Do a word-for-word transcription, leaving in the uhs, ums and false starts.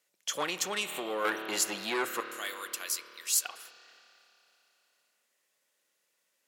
twenty twenty-four is the year for prioritizing yourself.